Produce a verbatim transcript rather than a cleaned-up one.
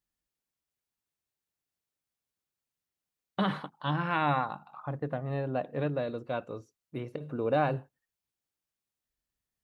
Ah, ah, aparte también eres la, eres la de los gatos. Dijiste plural.